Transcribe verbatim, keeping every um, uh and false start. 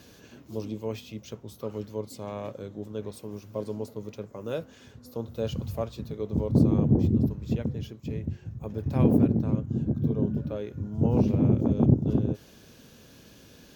możliwości i przepustowość dworca głównego są już bardzo mocno wyczerpane, stąd też otwarcie tego dworca musi nastąpić jak najszybciej, aby ta oferta, którą tutaj może